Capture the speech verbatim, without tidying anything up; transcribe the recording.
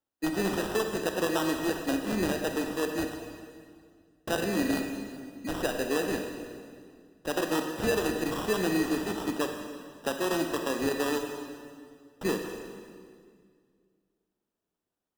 Единственное средство, которое нам известно именно, это был Корнилий, десятой главе, который был первый крещенный язычник, которому проповедовал Петр.